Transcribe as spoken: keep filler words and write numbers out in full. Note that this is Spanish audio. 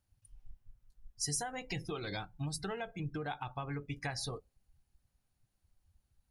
Se sabe que Zúñiga mostró la pintura a Pablo Picasso